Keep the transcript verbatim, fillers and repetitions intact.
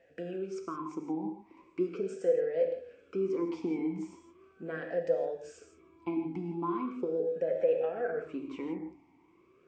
Be responsible. Be considerate. These are kids, not adults. And be mindful that they are our future.